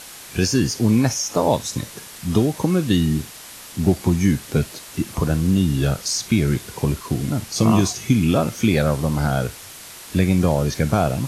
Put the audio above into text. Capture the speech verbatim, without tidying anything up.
Precis, och nästa avsnitt, då kommer vi gå på djupet på den nya Spirit-kollektionen som ja. just hyllar flera av de här legendariska bärarna.